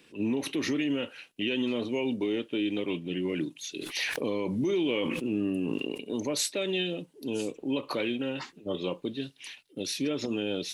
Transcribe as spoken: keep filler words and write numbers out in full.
Но в то же время я не назвал бы это и народной революцией. Было восстание локальное на Западе, связанное с